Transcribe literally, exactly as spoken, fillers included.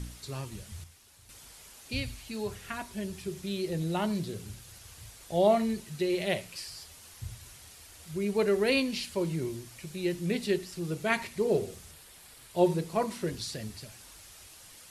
Slavia. If you happen to be in London on day X, we would arrange for you to be admitted through the back door of the conference center